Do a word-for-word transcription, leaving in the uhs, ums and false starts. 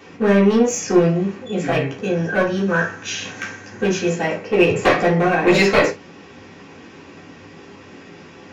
When I mean soon, it's like in early March, which is like, okay wait, September, right? Which is quite